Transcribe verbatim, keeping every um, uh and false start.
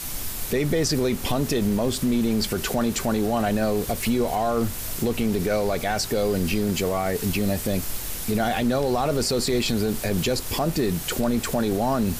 They basically punted most meetings for twenty twenty-one. I know a few are looking to go, like ASCO in June, July, June, I think. You know, I know a lot of associations have just punted twenty twenty-one